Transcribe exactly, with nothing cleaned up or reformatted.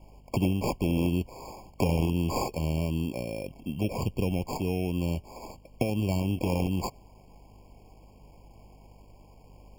drei-D, Games, ähm, äh, Wochenpromotionen, Online-Games.